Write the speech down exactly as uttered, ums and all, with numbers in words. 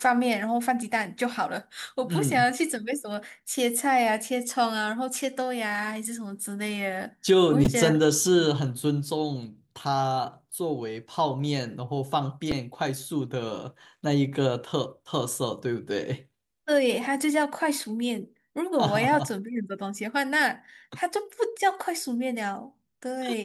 放面，然后放鸡蛋就好了。我不想要嗯，去准备什么切菜啊、切葱啊，然后切豆芽啊还是什么之类的。就你我会觉得，真的是很尊重它作为泡面，然后方便快速的那一个特特色，对不对？对，它就叫快熟面。如果我要准备很多东西的话，那它就不叫快熟面了。对。